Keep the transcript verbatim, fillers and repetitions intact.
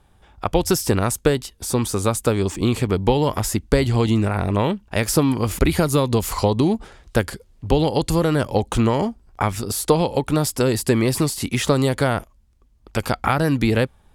A po ceste naspäť som sa zastavil v Inchebe, bolo asi päť hodín ráno a jak som prichádzal do vchodu, tak bolo otvorené okno a z toho okna z tej, z tej miestnosti išla nejaká taká er and bí rap